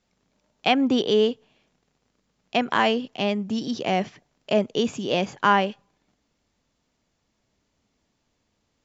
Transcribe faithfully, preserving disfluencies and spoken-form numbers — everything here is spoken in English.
M D A M I N D E F and A C S I